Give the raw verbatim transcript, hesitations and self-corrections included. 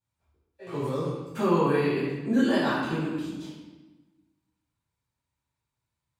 På Øh, hvad? på, øh, middelalderarkæologi.